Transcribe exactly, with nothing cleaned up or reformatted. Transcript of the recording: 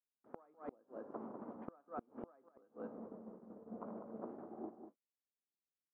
Priceless. Trust me, priceless.